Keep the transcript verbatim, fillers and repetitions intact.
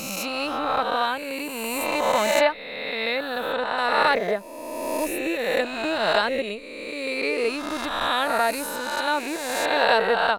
ਪਹੁੰਚਿਆ ਉਸਦੀ ਕੰਧ ਨੇ ਕੁਝ ਖਾਣ ਬਾਰੇ ਸੋਚਣਾ ਵੀ ਮੁਸ਼ਕਿਲ ਕਰ ਦਿੱਤਾ।